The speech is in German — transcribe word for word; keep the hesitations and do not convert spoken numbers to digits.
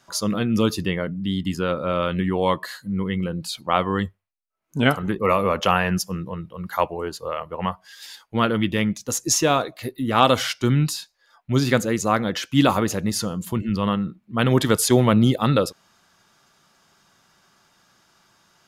und, und solche Dinge, die diese äh, New York, New England Rivalry. Ja. Oder, oder Giants und, und, und Cowboys oder wie auch immer. Wo man halt irgendwie denkt, das ist ja, ja, das stimmt. Muss ich ganz ehrlich sagen, als Spieler habe ich es halt nicht so empfunden, sondern meine Motivation war nie anders.